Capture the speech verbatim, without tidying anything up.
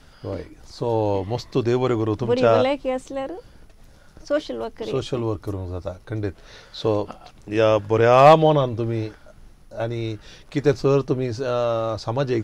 होय सो मस्त देव बरें करूं तुमच्या भलायकी आसल्यार सोशल वर्क सोशल वर्क करूंक जाता खंडीत सो ह्या बऱ्या मोनान तुमी आनी कितें जर तुमी सामाजीक